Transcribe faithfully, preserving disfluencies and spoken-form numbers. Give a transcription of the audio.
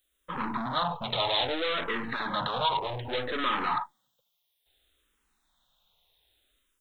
Panamá, Nicaragua, El Salvador und Guatemala.